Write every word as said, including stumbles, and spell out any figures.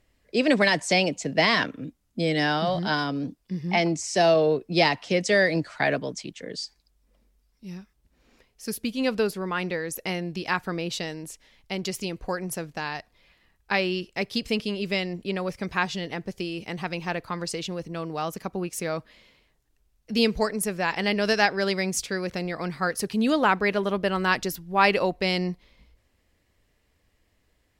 even if we're not saying it to them, you know? Mm-hmm. Um, mm-hmm. And so, yeah, kids are incredible teachers. Yeah. So speaking of those reminders and the affirmations and just the importance of that, I, I keep thinking even, you know, with compassion and empathy and having had a conversation with Known Wells a couple of weeks ago, the importance of that. And I know that that really rings true within your own heart. So can you elaborate a little bit on that? Just wide open.